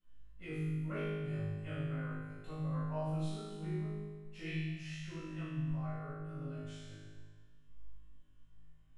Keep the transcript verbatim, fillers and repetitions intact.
If great men in America took our offices, we would change to an empire in the next ten.